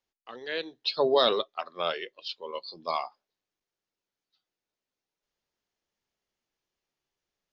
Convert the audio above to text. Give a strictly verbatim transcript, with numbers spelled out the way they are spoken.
Angen tywel arna i os gwelwch yn dda.